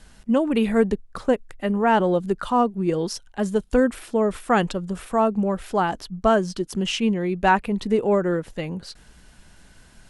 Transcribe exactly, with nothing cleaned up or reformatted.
Nobody heard the click and rattle of the cogwheels as the third-floor front of the Frogmore Flats buzzed its machinery back into the order of things.